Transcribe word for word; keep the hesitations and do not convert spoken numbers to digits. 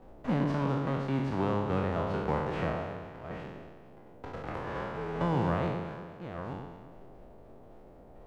And some of the proceeds will go to help support the show. Oh, right. Yeah, right.